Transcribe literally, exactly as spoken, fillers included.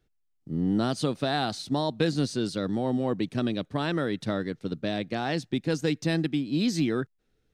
Not so fast. Small businesses are more and more becoming a primary target for the bad guys because they tend to be easier